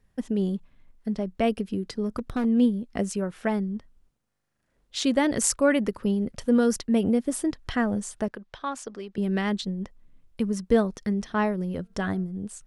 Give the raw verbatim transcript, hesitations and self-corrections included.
with me, and I beg of you to look upon me as your friend." She then escorted the queen to the most magnificent palace that could possibly be imagined. It was built entirely of diamonds.